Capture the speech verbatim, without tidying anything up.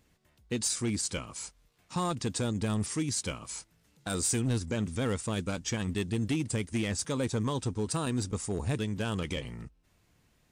It's free stuff. Hard to turn down free stuff. As soon as Bent verified that Chang did indeed take the escalator multiple times before heading down again.